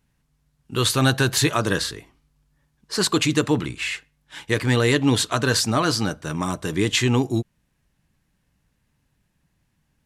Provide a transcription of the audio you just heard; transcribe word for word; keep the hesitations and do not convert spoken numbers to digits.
Dostanete tři adresy. Seskočíte poblíž. Jakmile jednu z adres naleznete, máte většinu u...